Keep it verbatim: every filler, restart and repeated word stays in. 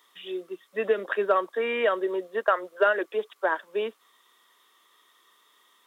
J'ai décidé de me présenter en deux mille dix-huit en me disant le pire qui peut arriver,